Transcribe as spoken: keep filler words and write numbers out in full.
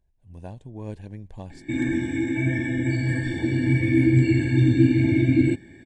and without a word having passed between them,